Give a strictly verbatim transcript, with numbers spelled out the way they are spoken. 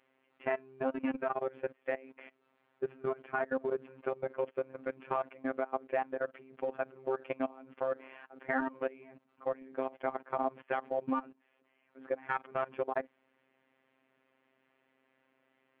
ten million dollars at stake. This is what Tiger Woods and Phil Mickelson have been talking about, and their people have been working on for, apparently, according to golf dot com, several months. It was going to happen on July